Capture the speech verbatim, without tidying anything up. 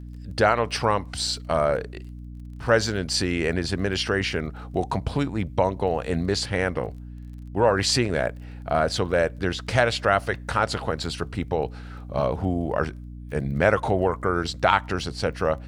Donald Trump's uh, presidency and his administration will completely bungle and mishandle. We're already seeing that, uh, so that there's catastrophic consequences for people uh, who are and medical workers, doctors, et cetera,